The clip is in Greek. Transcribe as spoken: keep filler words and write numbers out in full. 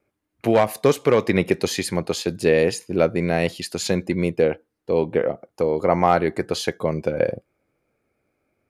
που αυτός πρότεινε και το σύστημα το suggest, δηλαδή να έχεις το centimeter, το, το γραμμάριο και το second